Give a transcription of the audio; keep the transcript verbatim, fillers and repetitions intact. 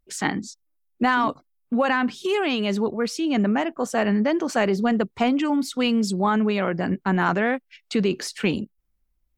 sense. Now, what I'm hearing is what we're seeing in the medical side and the dental side is when the pendulum swings one way or the, another to the extreme.